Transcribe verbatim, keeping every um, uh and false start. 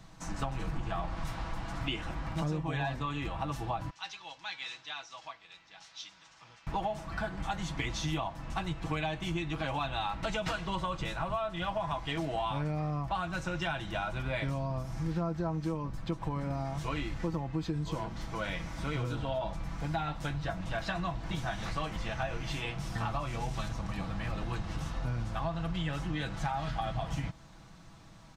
始终有一条裂痕。那时候回来的时候就有，他都不换。啊，结果卖给人家的时候换给人家新的。我讲看啊，你是北七哦，啊你回来第一天你就可以换了啊，而且不能多收钱。他说你要换好给我啊，对啊，包含在车价里啊，对不对？对啊，那他这样就就亏啦。所以为什么不先爽？对，所以我就说跟大家分享一下，像那种地毯，有时候以前还有一些卡到油门什么有的没有的问题，嗯，然后那个密合度也很差，会跑来跑去。